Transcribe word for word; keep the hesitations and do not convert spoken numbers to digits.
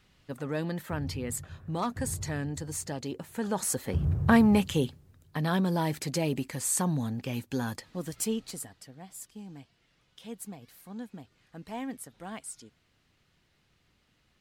of the Roman frontiers, Marcus turned to the study of philosophy. I'm Nikki, and I'm alive today because someone gave blood. Well, the teachers had to rescue me. Kids made fun of me, and parents of bright students.